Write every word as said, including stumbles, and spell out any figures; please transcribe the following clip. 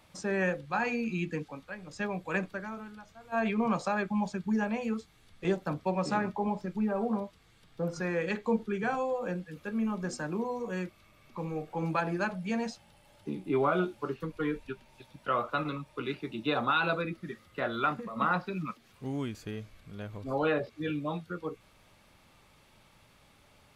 Entonces vas y te encontrás, no sé, con cuarenta cabros en la sala y uno no sabe cómo se cuidan ellos, ellos tampoco saben cómo se cuida uno. Entonces es complicado en, en términos de salud, eh, como convalidar bien eso. Sí, igual, por ejemplo, yo, yo, yo estoy trabajando en un colegio que queda más a la periferia, que al Lampa, más hacia el norte. Uy, sí, lejos. No voy a decir el nombre porque